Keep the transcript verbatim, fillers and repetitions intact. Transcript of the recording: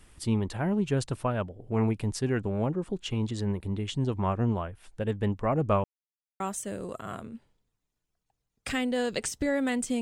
seem entirely justifiable when we consider the wonderful changes in the conditions of modern life that have been brought about. Also, um, kind of experimenting